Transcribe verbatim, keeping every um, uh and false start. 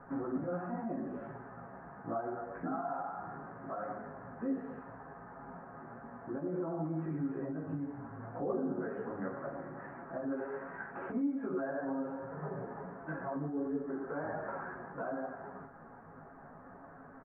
With your hands, like not like this. Then you don't need to use energy or the rest from your body. And the key to that was, I'll move a little bit back, that